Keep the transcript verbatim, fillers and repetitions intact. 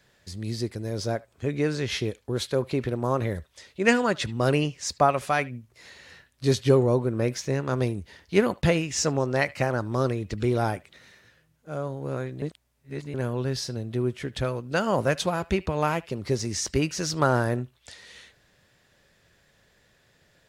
his music, and there's like, who gives a shit? We're still keeping him on here. You know how much money Spotify, just Joe Rogan, makes them? I mean, you don't pay someone that kind of money to be like, oh, well, you know, listen and do what you're told. No, that's why people like him, because he speaks his mind.